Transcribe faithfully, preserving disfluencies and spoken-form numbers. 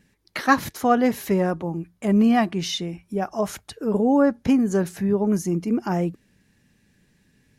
Kraftvolle Färbung, energische, ja oft rohe Pinselführung sind ihm eigen.